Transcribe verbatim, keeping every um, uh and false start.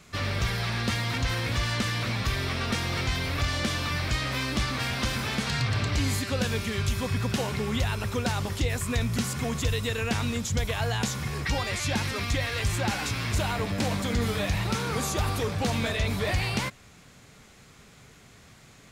A levegő, kikopik a padló, járnak a lábak, ez nem diszkó. Gyere, gyere rám, nincs megállás. Van egy sátram, kell egy szállás. Zárom ponton ülve, a sátorban merengve.